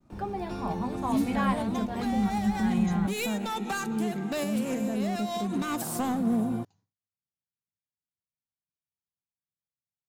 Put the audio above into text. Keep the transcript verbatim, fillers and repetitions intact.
ก็มันยังขอห้องซ้อมไม่ได้แล้วเราจะได้ทำยังไงอ่ะ